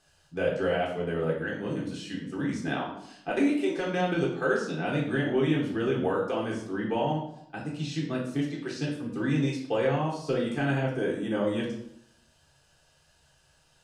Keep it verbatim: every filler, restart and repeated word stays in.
that draft where they were like, Grant Williams is shooting threes now. I think it can come down to the person. I think Grant Williams really worked on his three ball. I think he's shooting like fifty percent from three in these playoffs. So you kind of have to, you know, you have to